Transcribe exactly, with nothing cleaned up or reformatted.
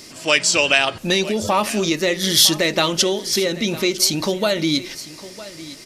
Flight sold out. 美国华府也在日时代当中，虽然并非晴空万里。